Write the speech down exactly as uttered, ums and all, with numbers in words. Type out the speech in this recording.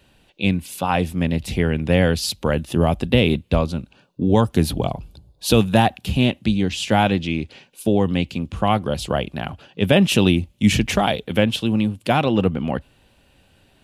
in five minutes here and there spread throughout the day. It doesn't work as well. So that can't be your strategy for making progress right now. Eventually, you should try it. Eventually, when you've got a little bit more